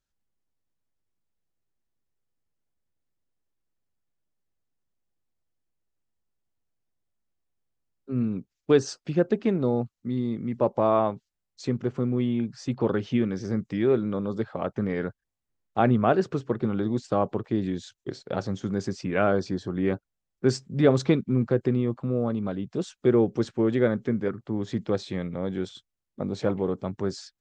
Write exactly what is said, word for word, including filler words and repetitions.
Mm, pues fíjate que no, mi, mi papá siempre fue muy psicorregido en ese sentido, él no nos dejaba tener animales, pues porque no les gustaba, porque ellos pues hacen sus necesidades y eso olía. Pues digamos que nunca he tenido como animalitos, pero pues puedo llegar a entender tu situación, ¿no? Ellos cuando se alborotan, pues